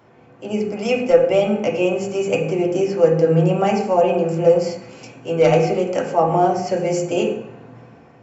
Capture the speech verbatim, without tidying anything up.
It is believed the ban against these activities were to minimise foreign influence in the isolated former Soviet state.